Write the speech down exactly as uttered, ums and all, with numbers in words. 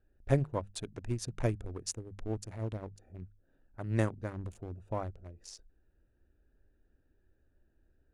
Pencroff took the piece of paper which the reporter held out to him, and knelt down before the fireplace.